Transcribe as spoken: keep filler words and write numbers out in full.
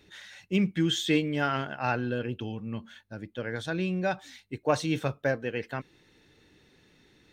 in più segna al ritorno la vittoria casalinga e quasi gli fa perdere il campo